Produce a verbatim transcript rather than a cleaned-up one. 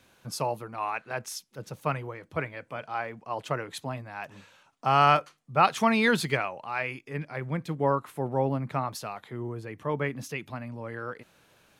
solved or not. That's that's a funny way of putting it, but I I'll try to explain that. Mm. Uh, about twenty years ago, I in, I went to work for Roland Comstock, who was a probate and estate planning lawyer.